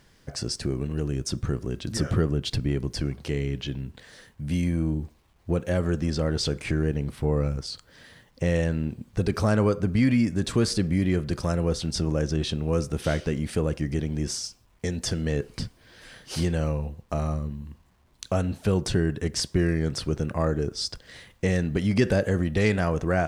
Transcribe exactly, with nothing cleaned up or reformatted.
access to it when really it's a privilege. It's yeah. a privilege to be able to engage and view whatever these artists are curating for us. And the decline of what the beauty, the twisted beauty of Decline of Western Civilization was the fact that you feel like you're getting this intimate, you know, um, unfiltered experience with an artist. And, but you get that every day now with rap.